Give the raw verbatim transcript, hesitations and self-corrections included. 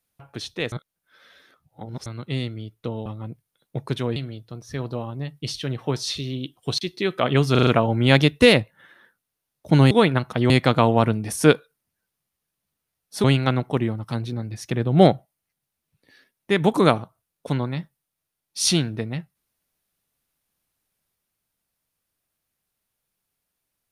アップして、あの、そのエイミーとあが屋上エイミーとセオドアはね、一緒に星星っていうか夜空を見上げて、このすごいなんかよ映画が終わるんです。す余韻が残るような感じなんですけれども、で、僕がこのね、シーンでね